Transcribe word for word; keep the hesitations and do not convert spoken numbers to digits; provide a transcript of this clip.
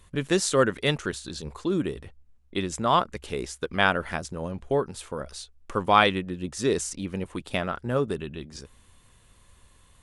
But if this sort of interest is included, it is not the case that matter has no importance for us, provided it exists even if we cannot know that it exists.